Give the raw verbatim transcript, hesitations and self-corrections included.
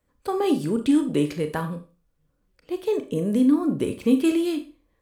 تو میں یوٹیوب دیکھ لیتا ہوں، لیکن ان دنوں دیکھنے کے لیے